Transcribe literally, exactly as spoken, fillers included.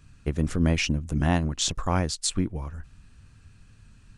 gave information of the man which surprised Sweetwater.